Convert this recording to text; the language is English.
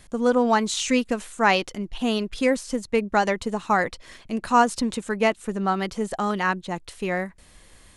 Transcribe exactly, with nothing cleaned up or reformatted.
The little one's shriek of fright and pain pierced his big brother to the heart and caused him to forget for the moment his own abject fear.